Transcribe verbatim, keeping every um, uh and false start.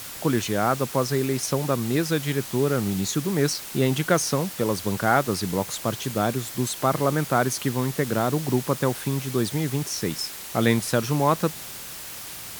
colegiado após a eleição da mesa diretora no início do mês e a indicação pelas bancadas e blocos partidários dos parlamentares que vão integrar o grupo até o fim de dois mil e vinte e seis. Além de Sérgio Mota,